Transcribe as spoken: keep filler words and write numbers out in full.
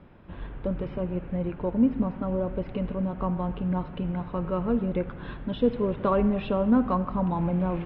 Տնտեսագետների կողմից մասնավորապես Կենտրոնական բանկի նախկին նախագահը երեկ նշեց, որ տարիներ շարունակ անգամ ամենա